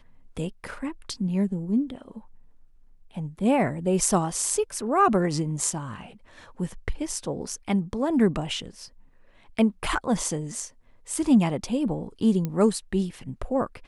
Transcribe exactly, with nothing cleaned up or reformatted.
they crept near the window, and there they saw six robbers inside, with pistols and blunderbushes, and cutlasses, sitting at a table eating roast beef and pork